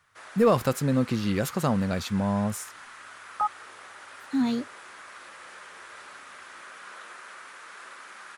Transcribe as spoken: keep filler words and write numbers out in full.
ではふたつめの記事、安香さんお願いします。はい。